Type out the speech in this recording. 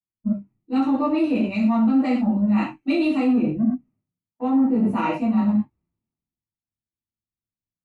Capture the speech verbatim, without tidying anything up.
แล้วเขาก็ไม่เห็นไงความตั้งใจของมึงอ่ะไม่มีใครเห็นว่ามึงตื่นสายแค่นั้นอะ